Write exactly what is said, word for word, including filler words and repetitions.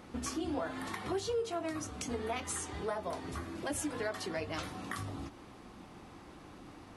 Teamwork, pushing each other to the next level. Let's see what they're up to right now.